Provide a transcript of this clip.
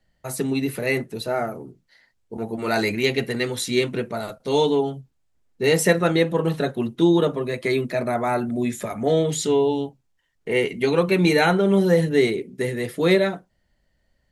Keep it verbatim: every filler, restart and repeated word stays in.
hace muy diferente, o sea, como, como la alegría que tenemos siempre para todo. Debe ser también por nuestra cultura, porque aquí hay un carnaval muy famoso. Eh, yo creo que mirándonos desde, desde fuera,